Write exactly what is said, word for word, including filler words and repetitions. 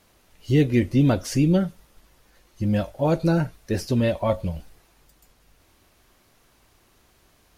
Hier gilt die Maxime: Je mehr Ordner, desto mehr Ordnung.